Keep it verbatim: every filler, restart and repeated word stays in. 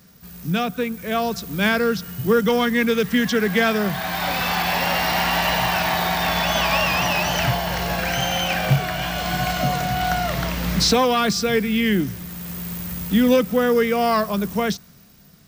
Nothing else matters. We're going into the future together. So I say to you, you look where we are on the question